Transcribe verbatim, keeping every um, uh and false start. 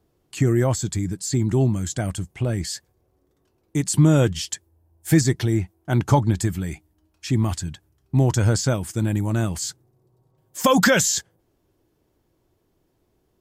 curiosity that seemed almost out of place. "It's merged, physically and cognitively," she muttered, more to herself than anyone else. "Focus!"